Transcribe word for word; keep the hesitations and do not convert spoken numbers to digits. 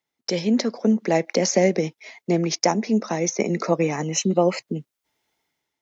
Der Hintergrund bleibt derselbe, nämlich Dumpingpreise in koreanischen Werften.